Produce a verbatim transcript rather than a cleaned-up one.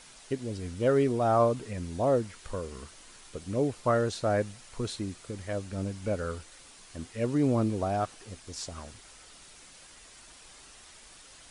It was a very loud and large purr, but no fireside pussy could have done it better, and everyone laughed at the sound.